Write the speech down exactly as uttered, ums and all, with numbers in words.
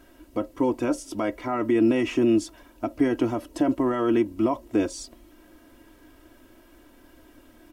but protests by Caribbean nations appear to have temporarily blocked this.